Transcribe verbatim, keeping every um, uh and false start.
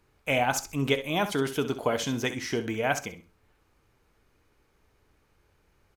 Ask and get answers to the questions that you should be asking.